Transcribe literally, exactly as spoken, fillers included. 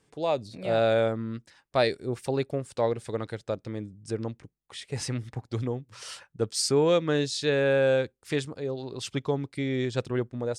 pulado. Yeah. Um, pá, eu falei com um fotógrafo, agora não quero estar também de dizer o nome porque esqueci-me um pouco do nome da pessoa, mas uh, fez, ele, ele explicou-me que já trabalhou para uma